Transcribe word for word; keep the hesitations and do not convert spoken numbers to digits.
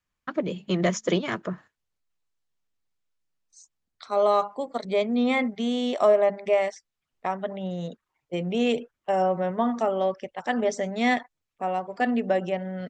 Apa deh? Industrinya apa? Kalau aku kerjanya di oil and gas company. Jadi eh, memang kalau kita kan biasanya, kalau aku kan di bagian